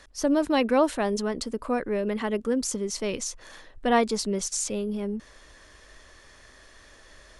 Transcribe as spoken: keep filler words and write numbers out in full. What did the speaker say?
Some of my girlfriends went to the courtroom and had a glimpse of his face, but I just missed seeing him.